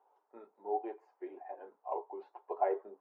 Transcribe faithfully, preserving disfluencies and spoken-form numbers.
Moritz Wilhelm August Breitenbach